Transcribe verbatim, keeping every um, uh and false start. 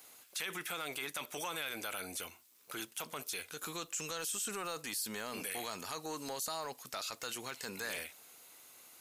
제일 불편한 게 일단 보관해야 된다라는 점. 그 첫 번째. 그거 중간에 수수료라도 있으면 네. 보관도 하고 뭐 쌓아놓고 다 갖다 주고 할 텐데 네.